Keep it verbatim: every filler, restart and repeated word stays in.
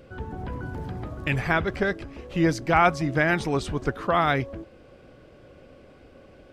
In Habakkuk, he is God's evangelist with the cry,